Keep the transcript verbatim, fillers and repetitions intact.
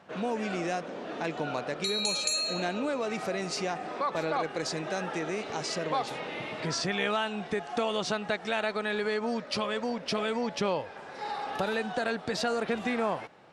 movilidad al combate. Aquí vemos una nueva diferencia para el representante de Azerbaiyán. Que se levante todo Santa Clara con el bebucho, bebucho, bebucho para alentar al pesado argentino.